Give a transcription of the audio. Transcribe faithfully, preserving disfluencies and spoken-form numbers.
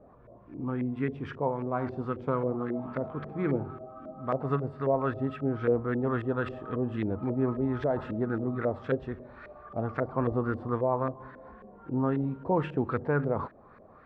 No i dzieci, szkoła online się zaczęła, no i tak tu tkwimy. Bardzo zadecydowano z dziećmi, żeby nie rozdzielać rodziny. Mówiłem, wyjeżdżajcie, jeden, drugi raz, trzeci, ale tak ona zadecydowała. No i kościół, katedra.